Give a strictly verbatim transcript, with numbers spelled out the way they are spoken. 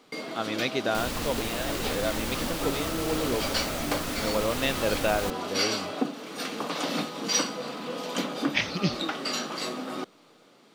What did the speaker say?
A mí me quitan comida, a mí me quitan comida y me vuelvo loco. Me vuelvo neandertal de uno.